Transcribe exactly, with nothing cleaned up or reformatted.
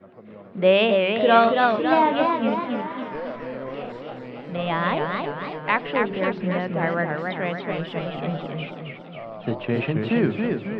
네, 그럼 실례하겠습니다. May I? Actually, there's no direct translation. Situation two.